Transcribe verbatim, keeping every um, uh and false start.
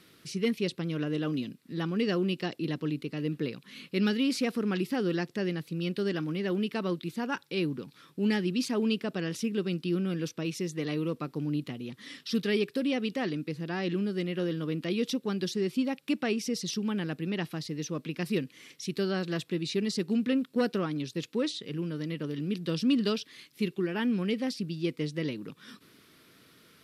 Presidencia española de la Unión, la moneda única y la política de empleo. En Madrid se ha formalizado el acta de nacimiento de la moneda única bautizada euro, una divisa única para el siglo veintiuno en los países de la Europa comunitaria. Su trayectoria vital empezará el uno de enero del noventa y ocho, cuando se decida qué países se suman a la primera fase de su aplicación. Si todas las previsiones se cumplen, cuatro años después, el uno de enero del dos mil dos, circularán monedas y billetes del euro.